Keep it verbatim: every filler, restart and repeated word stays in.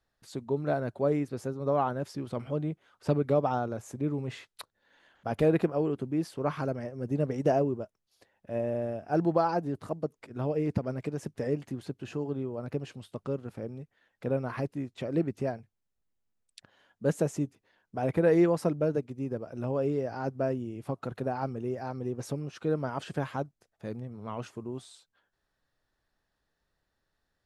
نفس الجمله انا كويس بس لازم ادور على نفسي وسامحوني، وساب الجواب على السرير ومشي. بعد كده ركب اول اتوبيس وراح على مع- مدينه بعيده قوي بقى. آه قلبه بقى قعد يتخبط ك- اللي هو ايه، طب انا كده سبت عيلتي وسبت شغلي وانا كده مش مستقر، فاهمني؟ كده انا حياتي اتشقلبت يعني. بس يا سيدي، بعد كده ايه، وصل البلد الجديده بقى، اللي هو ايه، قعد بقى يفكر كده اعمل ايه اعمل ايه، بس هو المشكله ما يعرفش فيها حد، فاهمني؟ ما معهوش فلوس.